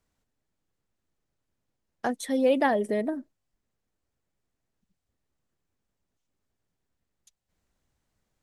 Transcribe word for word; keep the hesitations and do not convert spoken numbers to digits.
अच्छा, यही डालते हैं ना?